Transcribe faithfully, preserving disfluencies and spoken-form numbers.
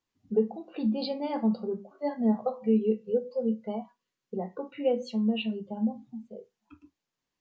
Le conflit dégénère entre le gouverneur orgueilleux et autoritaire et la population majoritairement française.